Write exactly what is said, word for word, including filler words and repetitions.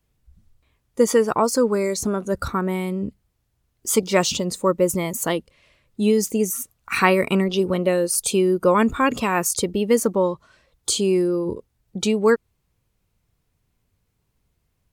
This is also where some of the common suggestions for business, like use these higher energy windows to go on podcasts, to be visible, to do work.